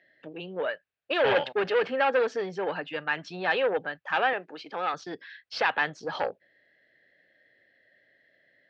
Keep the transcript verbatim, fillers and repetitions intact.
补英文。因为我、哦、我我听到这个事情时，我还觉得蛮惊讶，因为我们台湾人补习通常是下班之后。